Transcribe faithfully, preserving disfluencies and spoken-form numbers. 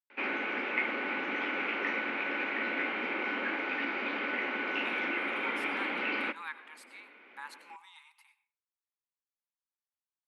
Actors की best movie यही थी।